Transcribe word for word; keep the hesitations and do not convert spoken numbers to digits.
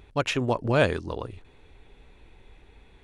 Much in what way, Lily?